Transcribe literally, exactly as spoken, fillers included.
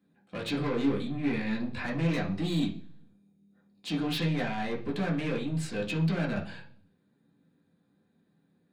而之后也有因缘台美两地志工生涯不断没有因此而中断了。